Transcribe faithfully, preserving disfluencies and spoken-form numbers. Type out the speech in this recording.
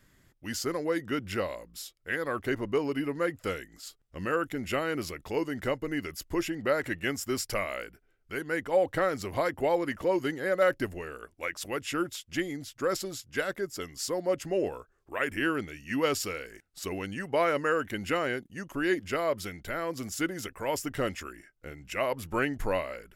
We sent away good jobs and our capability to make things. American Giant is a clothing company that's pushing back against this tide. They make all kinds of high-quality clothing and activewear, like sweatshirts, jeans, dresses, jackets, and so much more, right here in the U S A. So when you buy American Giant, you create jobs in towns and cities across the country, and jobs bring pride.